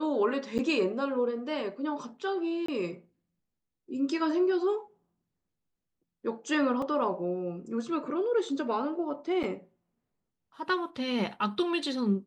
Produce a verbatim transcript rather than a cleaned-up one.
원래 되게 옛날 노랜데 그냥 갑자기 인기가 생겨서 역주행을 하더라고. 요즘에 그런 노래 진짜 많은 것 같아. 하다못해 악동뮤지션